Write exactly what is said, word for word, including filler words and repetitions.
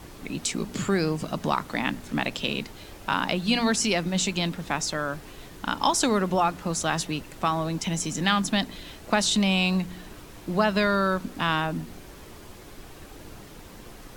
to approve a block grant for Medicaid. Uh, a University of Michigan professor uh, also wrote a blog post last week following Tennessee's announcement, questioning whether um,